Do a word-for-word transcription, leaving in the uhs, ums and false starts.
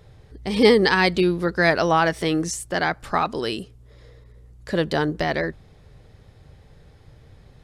And I do regret a lot of things that I probably could have done better.